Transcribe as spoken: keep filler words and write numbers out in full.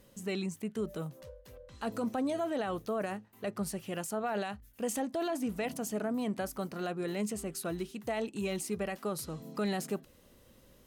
del instituto. Acompañada de la autora, la consejera Zavala resaltó las diversas herramientas contra la violencia sexual digital y el ciberacoso, con las que